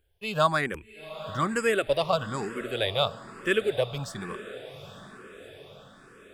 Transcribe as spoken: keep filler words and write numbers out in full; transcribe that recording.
శ్రీ రామాయణం రెండు వేల పదహారులో విడుదలైన తెలుగు డబ్బింగ్ సినిమా.